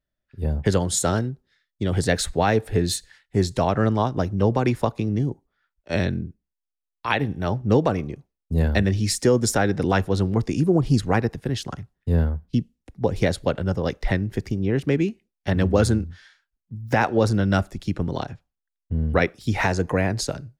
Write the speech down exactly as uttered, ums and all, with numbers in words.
Yeah. His own son, you know, his ex-wife, his his daughter-in-law, like nobody fucking knew. And I didn't know. Nobody knew. Yeah. And then he still decided that life wasn't worth it, even when he's right at the finish line. Yeah. He what he has what another like ten, fifteen years maybe, and it wasn't that wasn't enough to keep him alive. Mm. Right? He has a grandson.